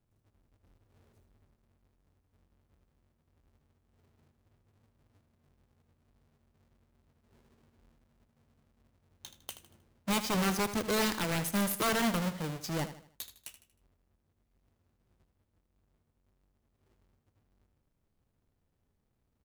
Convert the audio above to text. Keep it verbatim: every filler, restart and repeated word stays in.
Na ce na zo ta ɗaya a wasan tseren da muka yi jiya.